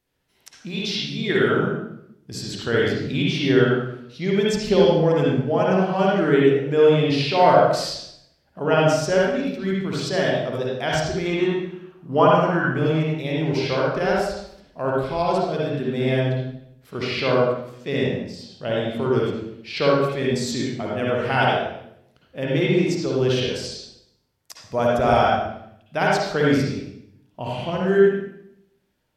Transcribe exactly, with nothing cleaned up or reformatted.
Each year, this is crazy, each year, humans kill more than one hundred million sharks. Around seventy-three percent of the estimated one hundred million annual shark deaths are caused by the demand for shark fins, right? You've heard of shark fin soup. I've never had it. And maybe it's delicious, but uh, that's crazy. one hundred